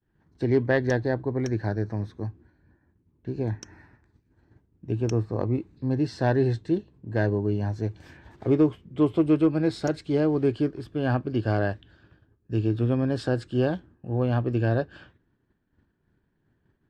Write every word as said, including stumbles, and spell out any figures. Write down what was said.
चलिए बैक जाके आपको पहले दिखा देता हूँ उसको, ठीक है। देखिए दोस्तों, अभी मेरी सारी हिस्ट्री गायब हो गई यहाँ से। अभी तो दोस्तों जो जो मैंने सर्च किया है वो देखिए इस पर यहाँ पे दिखा रहा है। देखिए जो जो मैंने सर्च किया है वो यहाँ पे दिखा रहा है।